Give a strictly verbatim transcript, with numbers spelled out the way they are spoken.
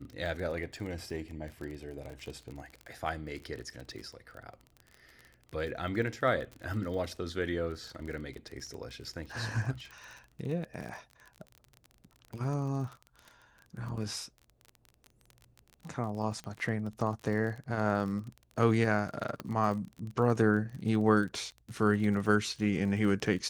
yeah, I've got like a tuna steak in my freezer that I've just been like, if I make it, it's going to taste like crap. But I'm going to try it. I'm going to watch those videos. I'm going to make it taste delicious. Thank you so much. Yeah. Well, I was kind of lost my train of thought there. Um, oh, yeah. Uh, my brother, he worked for a university, and he would take